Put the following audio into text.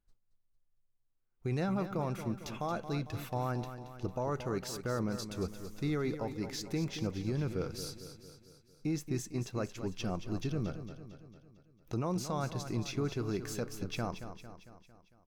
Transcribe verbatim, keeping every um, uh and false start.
We now have gone from tightly defined laboratory experiments to a theory of the extinction of the universe. Is this intellectual jump legitimate? The non-scientist intuitively accepts the jump.